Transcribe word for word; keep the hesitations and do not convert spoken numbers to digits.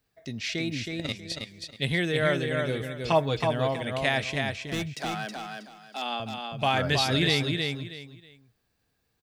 and shady, shady things. And here they and are, they're going to go public, public, and they're all going to cash in big time, time um, um, by right. misleading, misleading